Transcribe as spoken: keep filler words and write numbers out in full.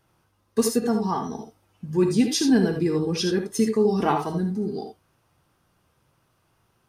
— поспитав Гано, бо дівчини на білому жеребці коло графа не було.